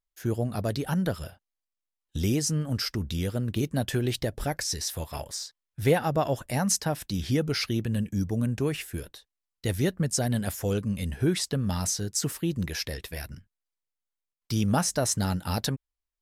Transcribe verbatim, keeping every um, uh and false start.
Führung aber die andere. Lesen und Studieren geht natürlich der Praxis voraus. Wer aber auch ernsthaft die hier beschriebenen Übungen durchführt, der wird mit seinen Erfolgen in höchstem Maße zufriedengestellt werden. Die Mastasnan Atem